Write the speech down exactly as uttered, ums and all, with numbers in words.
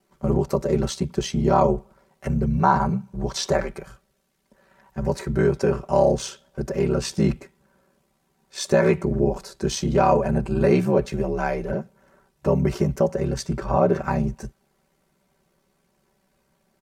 Maar dan wordt dat elastiek tussen jou en de maan wordt sterker. En wat gebeurt er als het elastiek sterker wordt tussen jou en het leven wat je wil leiden? Dan begint dat elastiek harder aan je te